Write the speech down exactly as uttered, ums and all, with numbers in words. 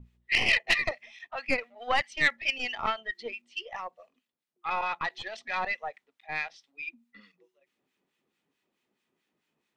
Okay, what's your opinion on the J T album? Uh, I just got it like the past week.